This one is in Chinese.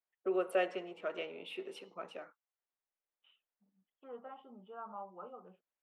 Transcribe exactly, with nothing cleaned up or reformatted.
如果在经济条件允许的情况下。是，但是你知道吗？我有的时